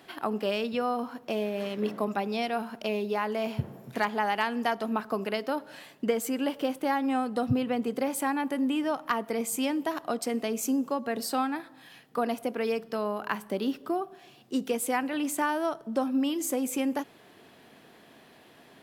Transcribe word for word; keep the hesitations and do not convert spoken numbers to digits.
aunque ellos, eh, mis compañeros, eh, ya les trasladarán datos más concretos, decirles que este año dos mil veintitrés se han atendido a trescientas ochenta y cinco personas con este proyecto Asterisco y que se han realizado dos mil seiscientas